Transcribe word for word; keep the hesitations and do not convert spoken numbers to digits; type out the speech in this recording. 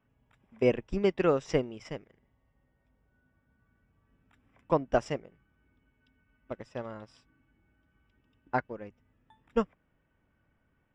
Verquímetro semisemen. Contasemen. Para que sea más accurate. ¡No!